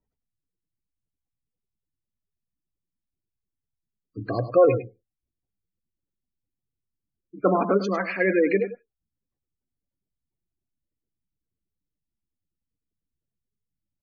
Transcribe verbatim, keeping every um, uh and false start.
انت عبقري. انت ما حصلش معاك حاجه زي كده؟